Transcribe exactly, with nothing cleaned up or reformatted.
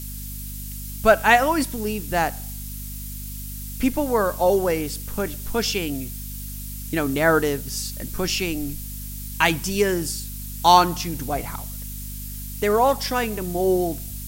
But I always believed that people were always put, pushing, you know, narratives and pushing ideas onto Dwight Howard. They were all trying to mold